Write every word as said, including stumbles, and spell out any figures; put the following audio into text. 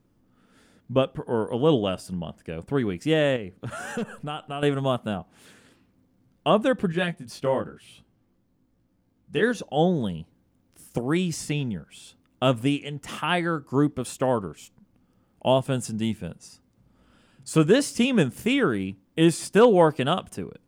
but or a little less than a month ago. Three weeks. Yay. not not even a month now. Of their projected starters, there's only three seniors of the entire group of starters, offense and defense. So this team, in theory, is still working up to it.